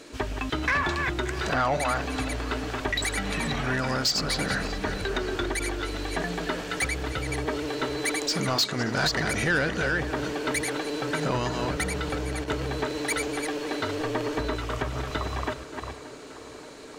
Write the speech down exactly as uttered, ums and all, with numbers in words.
Ow, I didn't realize it was there. Something else coming back. I can hear it. There. Oh well, oh.